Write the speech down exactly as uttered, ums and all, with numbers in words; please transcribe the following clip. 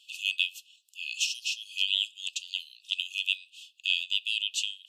kind of uh, structure how you want to learn. You know, having uh, the ability to